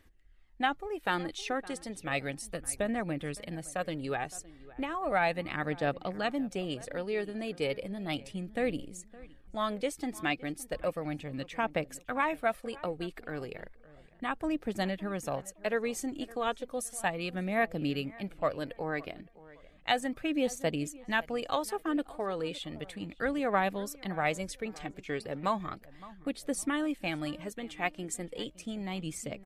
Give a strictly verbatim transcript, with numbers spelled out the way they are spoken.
Napoli found that short-distance migrants that spend their winters in the southern U S now arrive an average of eleven days earlier than they did in the nineteen thirties. Long-distance migrants that overwinter in the tropics arrive roughly a week earlier. Napoli presented her results at a recent Ecological Society of America meeting in Portland, Oregon. As in previous studies, Napoli also found a correlation between early arrivals and rising spring temperatures at Mohonk, which the Smiley family has been tracking since eighteen ninety-six.